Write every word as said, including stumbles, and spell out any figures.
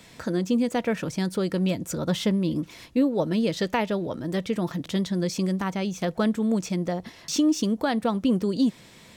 可能今天在这儿首先要做一个免责的声明，因为我们也是带着我们的这种很真诚的心跟大家一起来关注目前的新型冠状病毒疫